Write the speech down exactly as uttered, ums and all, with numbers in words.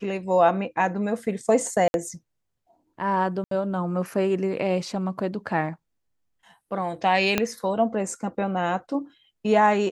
que levou. A, mi- a do meu filho foi SESI. Ah, do meu não. Meu foi, ele é, chama Coeducar. Pronto, aí eles foram para esse campeonato e aí